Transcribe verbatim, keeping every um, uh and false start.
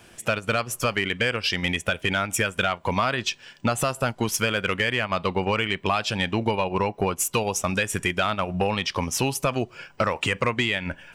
Ministar zdravstva Vili Beroš i ministar financija Zdravko Marić na sastanku s veledrogerijama dogovorili plaćanje dugova u roku od sto osamdeset dana u bolničkom sustavu. Rok je probijen.